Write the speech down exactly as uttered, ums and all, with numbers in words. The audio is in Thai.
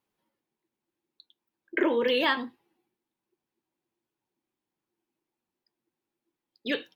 รู้หรือยัง หยุด